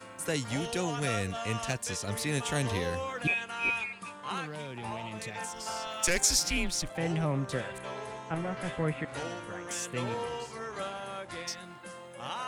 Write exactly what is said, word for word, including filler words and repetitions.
that you don't win in Texas. I'm seeing a trend here. On the road and win in Texas. Texas teams defend home turf. I'm not going to force your rights. Thank you.